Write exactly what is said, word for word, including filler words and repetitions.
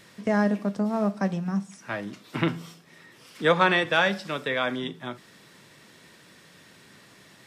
であることがわかります。はい。ヨハネ第一の手紙